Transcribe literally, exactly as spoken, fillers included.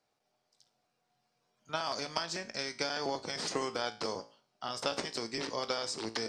Now imagine a guy walking through that door and starting to give orders with the